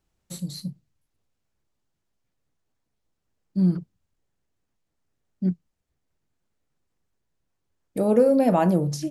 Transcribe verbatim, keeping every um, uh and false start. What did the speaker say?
없어. 응, 응. 여름에 많이 오지?